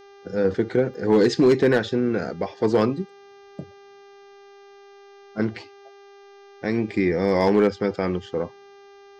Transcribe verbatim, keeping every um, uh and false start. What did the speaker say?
آه، فكرة، هو اسمه ايه تاني عشان بحفظه عندي؟ انكي. انكي، اه عمري ما سمعت عنه بصراحة.